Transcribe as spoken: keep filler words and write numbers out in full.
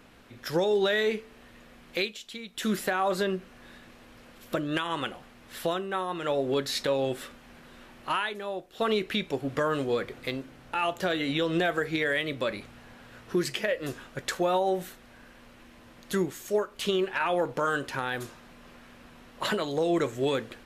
Drolet H T two thousand. Phenomenal. Phenomenal wood stove. I know plenty of people who burn wood, and I'll tell you, you'll never hear anybody who's getting a twelve through fourteen hour burn time on a load of wood.